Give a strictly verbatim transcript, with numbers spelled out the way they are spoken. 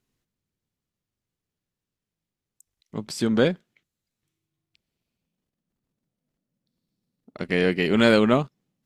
Opción B. Ok, ok, una de uno.